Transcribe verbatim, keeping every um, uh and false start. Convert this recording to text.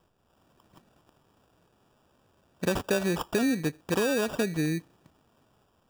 Расскажи что-нибудь про лошадей.